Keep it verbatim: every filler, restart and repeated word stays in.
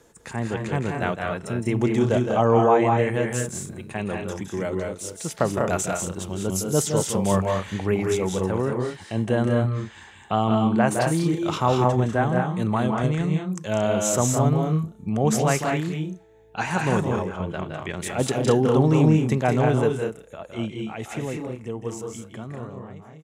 Kind of, kind of doubt that. I think they would do the R O I in their heads, and they kind of figure out that's just probably best on this one. Let's let's roll some more graves or whatever, and then. Um, lastly, how it went down, in my opinion, uh, someone most likely. I have no idea how it went down, to be honest. I, the, the only thing I know is that uh, a, I feel like there was a gun or a rifle.